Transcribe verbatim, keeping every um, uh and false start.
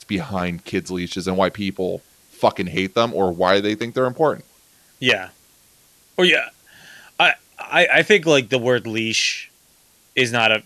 behind kids leashes and why people fucking hate them or why they think they're important. Yeah. Oh yeah. I, I, I think like the word leash is not a